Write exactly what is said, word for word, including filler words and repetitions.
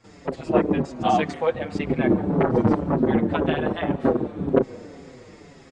just like this, it's a six foot M C connector. We're going to cut that in half.